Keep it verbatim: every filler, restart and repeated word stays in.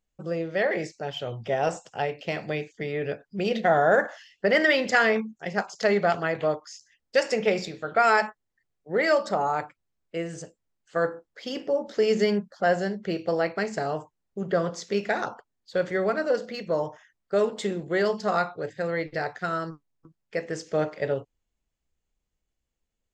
very special guest. I can't wait for you to meet her. But in the meantime, I have to tell you about my books, just in case you forgot. Real Talk is for people-pleasing, pleasant people like myself who don't speak up. So if you're one of those people, go to real talk with hillary dot com, get this book. It'll